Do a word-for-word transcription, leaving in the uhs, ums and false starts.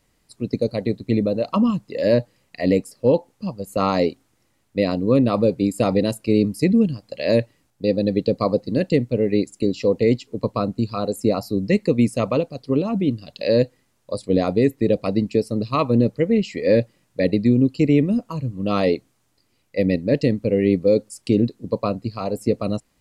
සංස්කෘතික කටයුතු පිළිබඳ අමාත්‍ය ඇලෙක්ස් හොක් පවසයි. මේ අනුව නව වීසා වෙනස් කිරීම සිදුවන අතර මේ වන විට පවතින ටෙම්පරරි ස්කිල් ෂෝටේජ් උපපන්ති හාරසිය අසූ දෙක වීසා බලපත්‍රලාභීන් හට ඔස්ට්‍රේලියාවේ ස්ථිර පදිංචිය සඳහා වන ප්‍රවේශය වැඩි දියුණු කිරීම අරමුණයි. එමෙන්ම ටෙම්පරරි වර්ක් ස්කිල්ඩ් උපපන්ති හාරසිය පනස්